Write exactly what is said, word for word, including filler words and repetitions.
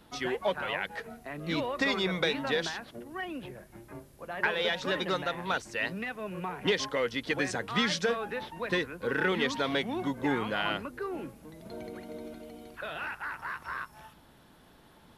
Oto jak. I ty nim będziesz? Ale ja źle wyglądam w masce. Nie szkodzi, kiedy zagwiżdżę, ty runiesz na Meguguna.